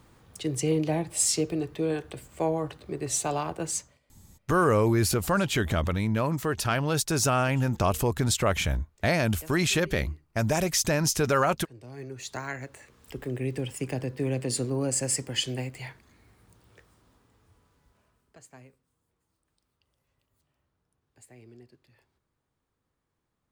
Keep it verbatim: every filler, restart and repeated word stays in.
ze hebben natuurlijk de fort met de saladas. Burrow is a furniture company known for timeless design and thoughtful construction and free shipping, and that extends to their outdoor. Andaj nu shtarët, duke ngritur thikat e tyre vezulluese si përshëndetje. Pastaj, pastaj jemi ne të dy.